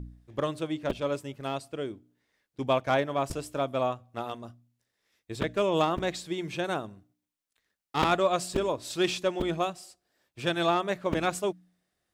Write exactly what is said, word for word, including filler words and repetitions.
bronzových a železných nástrojů. Tubal Káinová sestra byla Naama. Řekl Lámech svým ženám, Ádo a Silo, slyšte můj hlas, ženy Lámechovi, naslouchejte.